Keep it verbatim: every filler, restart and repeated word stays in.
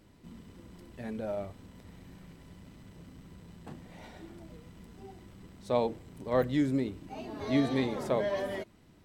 And uh, so, Lord, use me. Amen. Use me. So.